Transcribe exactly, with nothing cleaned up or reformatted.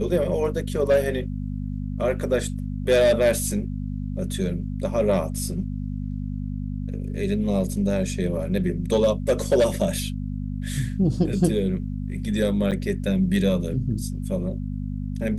oluyor ama oradaki olay hani arkadaş berabersin, atıyorum, daha rahatsın. Elinin altında her şey var. Ne bileyim, dolapta kola var. Atıyorum. Gidiyorsun marketten biri alabilirsin falan. Yani